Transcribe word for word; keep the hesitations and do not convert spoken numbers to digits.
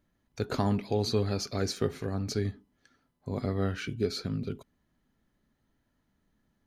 The Count also has eyes for Francie, however she gives him the